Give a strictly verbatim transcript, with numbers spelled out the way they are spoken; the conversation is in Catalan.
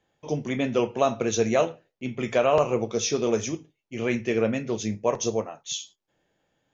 El no compliment del pla empresarial implicarà la revocació de l'ajut i reintegrament dels imports abonats.